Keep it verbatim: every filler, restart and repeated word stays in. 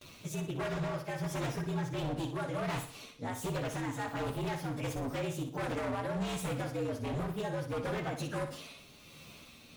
sesenta y cuatro nuevos casos en las últimas veinticuatro horas. Las siete personas fallecidas son tres mujeres y cuatro varones, dos de ellos de Murcia, dos de Torre Pacheco